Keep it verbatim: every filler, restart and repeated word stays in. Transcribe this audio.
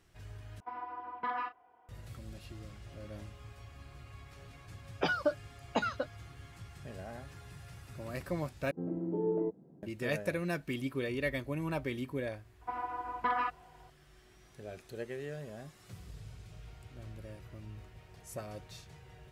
Không na siya. Parang como es como estar literal estar en una película, ir a Cancún en una película. De la altura que dio ya, ¿eh? Andrea con Savage.